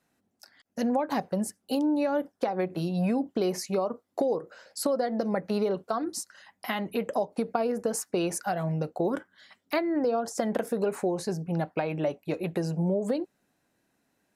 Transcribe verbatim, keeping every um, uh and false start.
Then what happens? In your cavity, you place your core so that the material comes and it occupies the space around the core, and your centrifugal force is being applied, like it is moving.